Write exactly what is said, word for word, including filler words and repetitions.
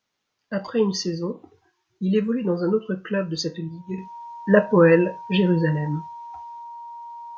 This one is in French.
Après une saison, il évolue dans un autre club de cette ligue, l'Hapoël Jérusalem.